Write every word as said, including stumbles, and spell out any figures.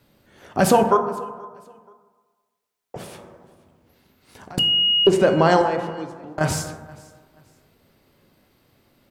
I saw birth. I saw that my life was blessed